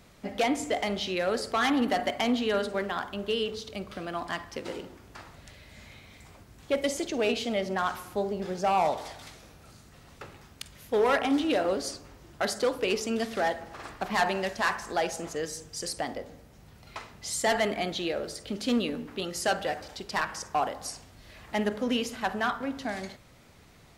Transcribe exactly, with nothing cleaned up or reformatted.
against the N G Os, finding that the N G Os were not engaged in criminal activity. Yet the situation is not fully resolved. Four N G Os are still facing the threat of having their tax licenses suspended. Seven N G Os continue being subject to tax audits, and the police have not returned